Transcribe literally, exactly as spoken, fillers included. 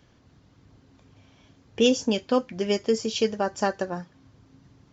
песни топ две тысячи двадцатого